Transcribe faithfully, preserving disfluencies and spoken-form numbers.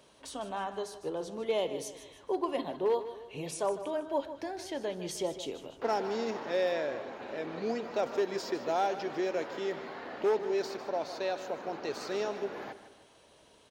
pelas mulheres. O governador ressaltou a importância da iniciativa. Para mim é, é muita felicidade ver aqui todo esse processo acontecendo.